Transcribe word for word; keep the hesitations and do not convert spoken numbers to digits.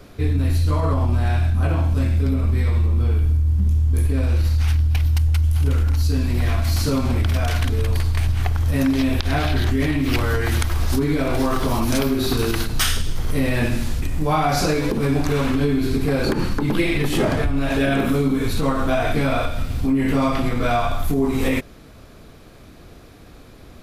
Getting they start on that, I don't think they're going to be able to move because they're sending out so many tax bills. And then after January, we got to work on notices. And why I say they won't be able to move is because you can't just shut down that data, move it, and start back up when you're talking about forty-eight.